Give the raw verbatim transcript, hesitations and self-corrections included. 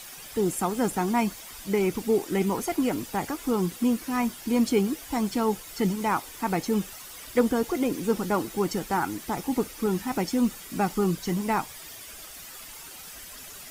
Từ sáu giờ sáng nay, để phục vụ lấy mẫu xét nghiệm tại các phường Minh Khai, Liêm Chính, Thanh Châu, Trần Hưng Đạo, Hai Bà Trưng, đồng thời quyết định dừng hoạt động của chợ tạm tại khu vực phường Hai Bà Trưng và phường Trần Hưng Đạo.